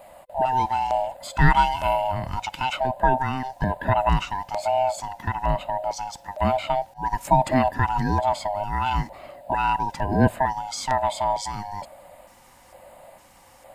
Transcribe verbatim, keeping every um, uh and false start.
I will be studying an educational program about cardiovascular disease and cardiovascular disease prevention with a full-time cardiologist in the area. We're able to offer these services in